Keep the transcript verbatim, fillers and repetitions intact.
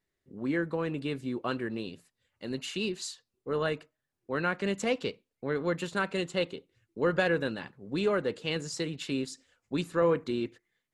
we're going to give you underneath. And the Chiefs were like, we're not going to take it. We're, we're just not going to take it. We're better than that. We are the Kansas City Chiefs. We throw it deep.